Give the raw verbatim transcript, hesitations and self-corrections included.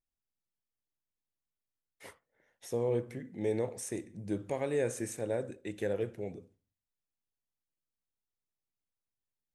Ça aurait pu, mais non, c'est de parler à ces salades et qu'elles répondent.